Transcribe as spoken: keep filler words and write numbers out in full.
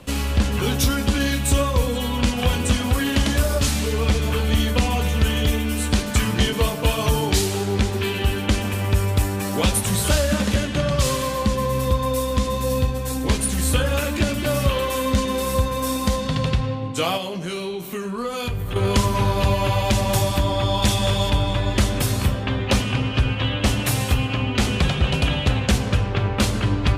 The truth be told, when do we ever leave our dreams to give up our hope? What's to say I can go? What's to say I can go? Downhill forever.